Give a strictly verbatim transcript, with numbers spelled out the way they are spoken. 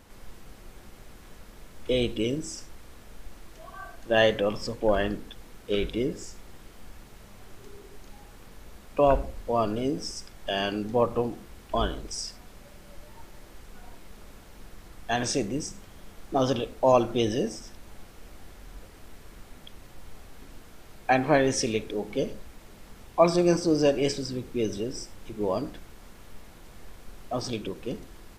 eight inch, right also point eight inch, top one inch and bottom one inch. And see this, now select all pages and finally select OK. Also you can choose that a specific pages if you want. Now select OK.